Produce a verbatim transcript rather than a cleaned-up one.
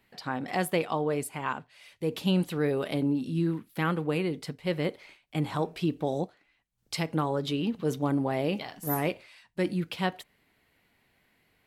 time, as they always have. They came through and you found a way to, to pivot and help people. Technology was one way, yes. right? But you kept